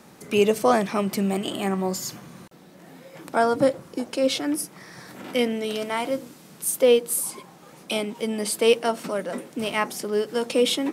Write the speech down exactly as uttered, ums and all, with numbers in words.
beautiful and home to many animals. Our locations in the United States and in the state of Florida. The absolute location